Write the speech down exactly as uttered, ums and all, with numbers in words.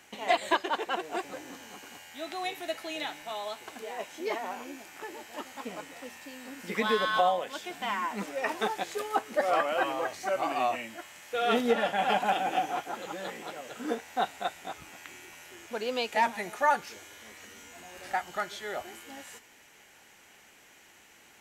You'll go in for the cleanup, Paula. Yeah. yeah. You can wow. do the polish. Look at that. Yeah. I'm not sure. Wow, that looks seventy again. Yeah. There you go. What do you make? Captain Crunch. Captain Crunch cereal.